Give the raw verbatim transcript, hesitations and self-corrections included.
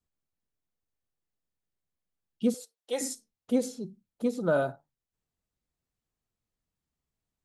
Kiss kiss kiss kiss là